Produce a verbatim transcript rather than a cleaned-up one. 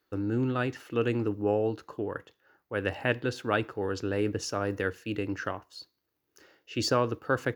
the moonlight flooding the walled court where the headless rykors lay beside their feeding troughs. She saw the perfect